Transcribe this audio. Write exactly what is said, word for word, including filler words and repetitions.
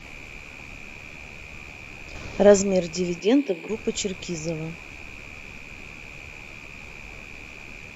Размер дивидендов группы Черкизово.